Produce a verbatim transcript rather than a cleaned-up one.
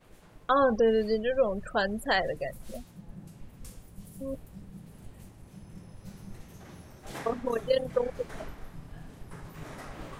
哦，对对对，这种传彩的感觉。嗯，我我今天中午。